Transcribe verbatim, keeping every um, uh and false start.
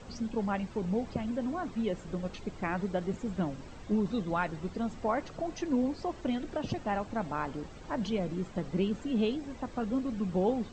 O Sintromar informou que ainda não havia sido notificado da decisão. Os usuários do transporte continuam sofrendo para chegar ao trabalho. A diarista Grace Reis está pagando do bolso